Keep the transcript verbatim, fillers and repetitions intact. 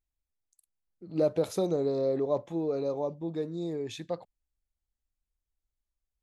La personne, elle, elle aura beau, elle aura beau gagner, euh, je sais pas